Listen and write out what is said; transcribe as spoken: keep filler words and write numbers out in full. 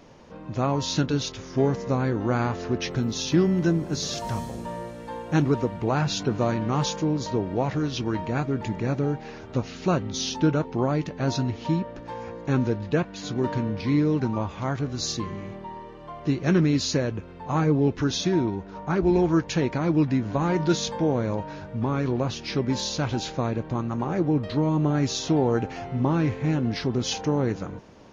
Thou sentest forth thy wrath, which consumed them as stubble. And with the blast of thy nostrils the waters were gathered together, the floods stood upright as an heap, and the depths were congealed in the heart of the sea. The enemy said, I will pursue, I will overtake, I will divide the spoil. My lust shall be satisfied upon them. I will draw my sword, my hand shall destroy them.